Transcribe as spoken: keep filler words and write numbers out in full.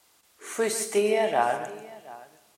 justerar